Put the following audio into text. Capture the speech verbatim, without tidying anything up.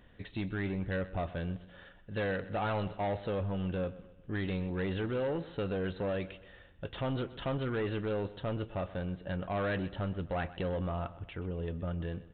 sixty breeding pair of puffins. There, the island's also home to breeding razorbills, so there's like a tons of tons of razorbills, tons of puffins, and already tons of black guillemot, which are really abundant.